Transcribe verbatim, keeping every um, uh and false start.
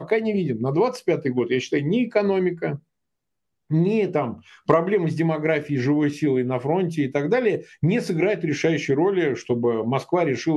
пока не видим. На двадцать пятый год, я считаю, ни экономика, ни там проблемы с демографией, живой силой на фронте и так далее не сыграют решающей роли, чтобы Москва решила